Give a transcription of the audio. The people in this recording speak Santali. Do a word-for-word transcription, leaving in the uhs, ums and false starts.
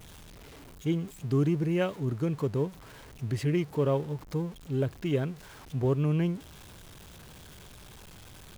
ᱤᱧ ᱫᱩᱨᱤᱵ ᱨᱮᱭᱟᱜ ᱩᱨᱜᱟᱹᱱ ᱠᱚᱫᱚ ᱵᱤᱥᱲᱤ ᱠᱚᱨᱟᱣ ᱚᱠᱛᱚ ᱞᱟᱹᱠᱛᱤᱭᱟᱱ ᱵᱚᱨᱱᱚᱱᱤᱧ